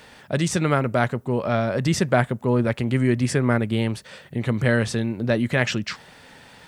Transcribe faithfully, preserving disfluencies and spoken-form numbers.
a decent amount of backup goal, uh, a decent backup goalie that can give you a decent amount of games in comparison that you can actually. Tr-